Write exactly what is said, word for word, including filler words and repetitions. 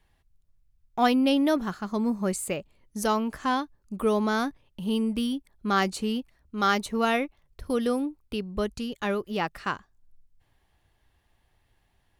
অন্যান্য ভাষাসমূহ হৈছে জংখা, গ্ৰোমা, হিন্দী, মাঝি, মাঝৱাৰ, থুলুঙ, তিব্বতী আৰু য়াখা।